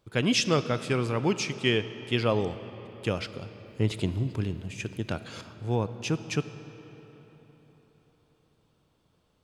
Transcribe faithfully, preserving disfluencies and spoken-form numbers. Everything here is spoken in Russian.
Конечно, как все разработчики, тяжело, тяжко. И они такие, ну, блин, ну, что-то не так. Вот, что-то, что-то